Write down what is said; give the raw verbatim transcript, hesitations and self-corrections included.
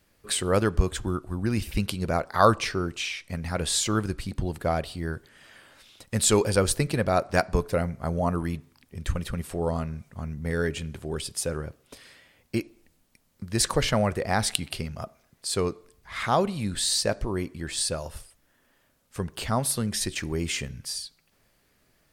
or other books, we're, we're really thinking about our church and how to serve the people of God here. And so as I was thinking about that book that I'm, I want to read in twenty twenty-four on, on marriage and divorce, et cetera, it, this question I wanted to ask you came up. So how do you separate yourself from counseling situations